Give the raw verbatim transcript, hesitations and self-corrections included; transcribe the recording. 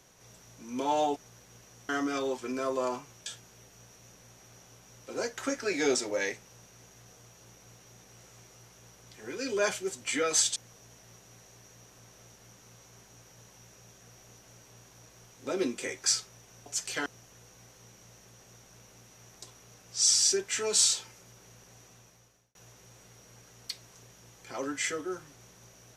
malt, caramel, vanilla. But that quickly goes away. You're really left with just lemon cakes. It's caramel. Citrus, powdered sugar,